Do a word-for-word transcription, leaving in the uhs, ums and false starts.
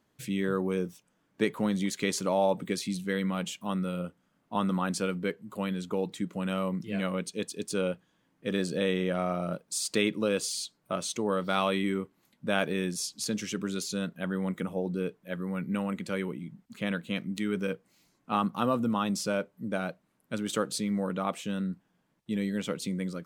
year with Bitcoin's use case at all, because he's very much on the on the mindset of Bitcoin is gold two point oh. Yeah. You know, it's it's it's a it is a uh, stateless uh, store of value that is censorship resistant. Everyone can hold it. Everyone, no one can tell you what you can or can't do with it. Um, I'm of the mindset that as we start seeing more adoption, you know, you're going to start seeing things like